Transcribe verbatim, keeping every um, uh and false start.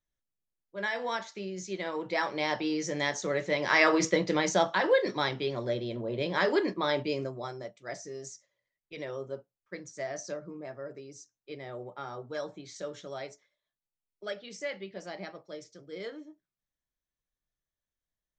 When I watch these, you know, Downton Abbeys and that sort of thing, I always think to myself, I wouldn't mind being a lady in waiting. I wouldn't mind being the one that dresses, you know, the princess or whomever, these, you know, uh, wealthy socialites. Like you said, because I'd have a place to live,